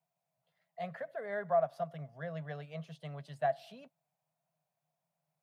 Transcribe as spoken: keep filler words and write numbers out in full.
And Crypto Aerie brought up something really, really interesting, which is that she